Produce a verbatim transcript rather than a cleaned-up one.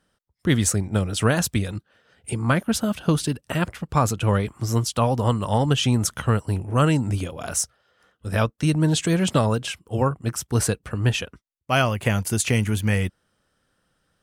Previously known as Raspbian, a Microsoft-hosted apt repository was installed on all machines currently running the O S without the administrator's knowledge or explicit permission. By all accounts, this change was made